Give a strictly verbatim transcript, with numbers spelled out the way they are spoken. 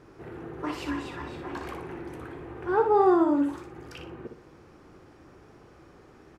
Wash, wash, wash, wash. Bubbles.